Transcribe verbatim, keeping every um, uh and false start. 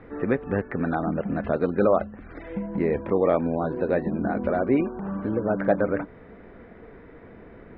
ቤት በሕክምና መምህርነት አገልግለዋል። የፕሮግራሙ አዘጋጅና አቅራቢ ልባት ካደረገ